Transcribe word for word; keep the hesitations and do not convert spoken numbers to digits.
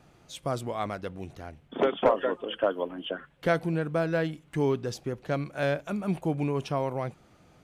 سپاس بۆ ئامادەبوونتان. کاک هونەربا لای تۆ دەست پێ بکەم. ئەم ئەم کۆبوونەوە چاوەڕوان